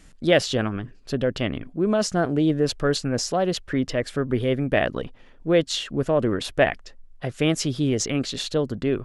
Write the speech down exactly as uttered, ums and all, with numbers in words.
"Yes, gentlemen," said D'Artagnan, "we must not leave this person the slightest pretext for behaving badly, which, with all due respect, I fancy he is anxious still to do."